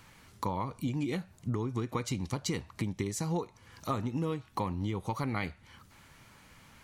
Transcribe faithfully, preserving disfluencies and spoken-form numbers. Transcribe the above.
có ý nghĩa đối với quá trình phát triển kinh tế xã hội ở những nơi còn nhiều khó khăn này.